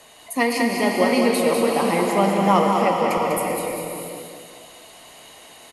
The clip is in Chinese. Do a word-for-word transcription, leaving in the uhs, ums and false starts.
餐是你在国内就学会的，还是说你到了泰国之后才学？